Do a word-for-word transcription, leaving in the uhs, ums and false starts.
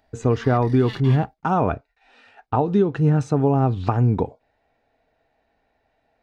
veselšia audiokniha, ale audiokniha sa volá Vango.